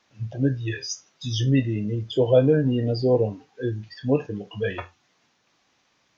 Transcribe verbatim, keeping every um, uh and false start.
n tmedyazt d tejmilin i yettuɣalen d yinaẓuren deg Tmurt n Leqbayel.